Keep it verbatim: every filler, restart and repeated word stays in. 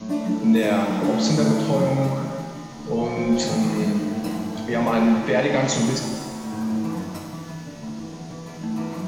der Hauptkinderbetreuung und ähm, wir haben einen Werdegang so ein bisschen